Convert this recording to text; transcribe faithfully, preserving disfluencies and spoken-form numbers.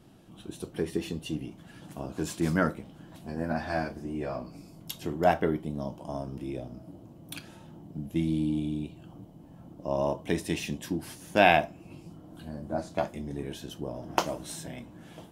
So it's the PlayStation T V, because uh, it's the American. And then I have the, um, to wrap everything up on the, um, the uh, PlayStation two Fat, and that's got emulators as well, like I was saying.